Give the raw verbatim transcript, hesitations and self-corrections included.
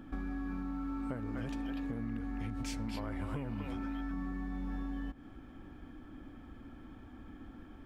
I let him into my home.